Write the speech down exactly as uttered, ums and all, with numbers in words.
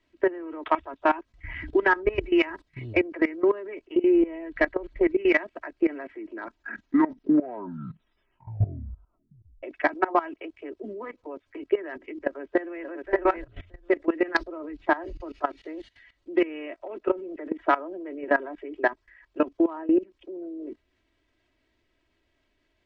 de Europa pasar una media mm. entre nueve y catorce días aquí en las islas. Lo cual... El carnaval es que huecos que quedan entre reserva y reserva se pueden aprovechar por parte de otros interesados en venir a las islas, lo cual... Mm,